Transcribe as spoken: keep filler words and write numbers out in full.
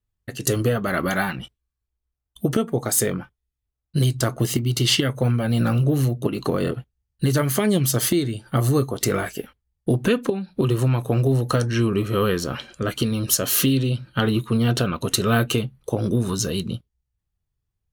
akitembea barabarani. Upepo ukasema, nitakuthibitishia kwamba nina nguvu kuliko wewe. Nitamfanya msafiri avue koti lake. Upepo ulivuma kwa nguvu kadri ulivyoweza, lakini msafiri alijikunyata na koti lake kwa nguvu zaidi.